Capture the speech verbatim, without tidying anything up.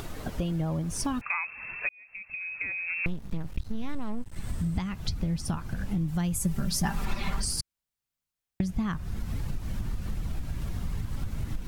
what they know in soccer. Their piano back to their soccer and vice versa. So there's that.